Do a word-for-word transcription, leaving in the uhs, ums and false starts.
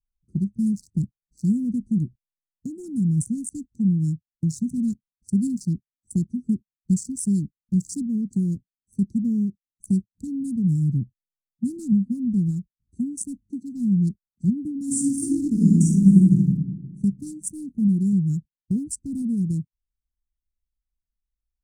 繰り返して使用できる。主な魔性石器には、石皿、釣り石、石符、石水、石棒状、石棒、石鹸などがある。まだ日本では、旧石器時代に人類魔性石器が使われる。世界最古の例は、オーストラリアで、